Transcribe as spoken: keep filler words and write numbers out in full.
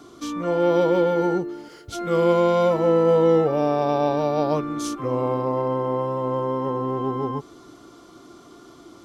Snow, snow on snow.